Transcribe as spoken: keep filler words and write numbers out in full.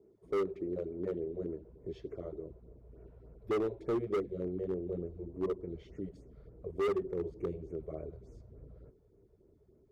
poetry young men and women in Chicago. They won't tell you that young men and women who grew up in the streets avoided those gangs and violence.